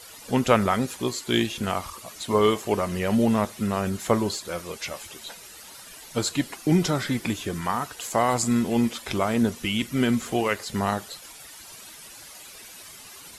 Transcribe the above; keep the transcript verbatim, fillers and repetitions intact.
und dann langfristig nach zwölf oder mehr Monaten einen Verlust erwirtschaftet. Es gibt unterschiedliche Marktphasen und kleine Beben im Forex-Markt.